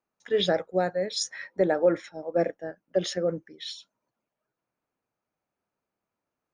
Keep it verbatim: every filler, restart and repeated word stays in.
tres arcuades de la golfa oberta del segon pis.